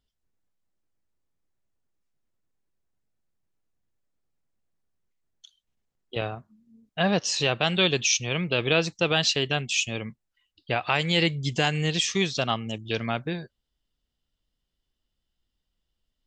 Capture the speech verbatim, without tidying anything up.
Ya evet, ya ben de öyle düşünüyorum da birazcık da ben şeyden düşünüyorum. Ya aynı yere gidenleri şu yüzden anlayabiliyorum abi.